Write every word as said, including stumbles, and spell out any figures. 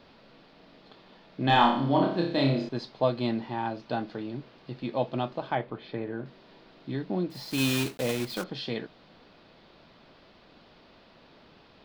Now, one of the things this plugin has done for you, if you open up the Hypershader, you're going to see a surface shader.